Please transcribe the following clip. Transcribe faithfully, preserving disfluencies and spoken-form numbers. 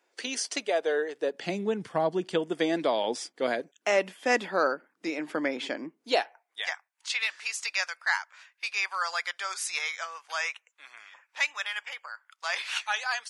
pieced together that Penguin probably killed the Vandals. Go ahead. Ed fed her the information. Yeah. Yeah. yeah. She didn't piece together crap. He gave her like a dossier of like mm-hmm. Penguin in a paper. Like I, I'm